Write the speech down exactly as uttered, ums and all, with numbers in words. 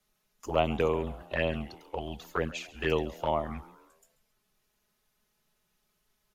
Glando and Old French Ville Farm.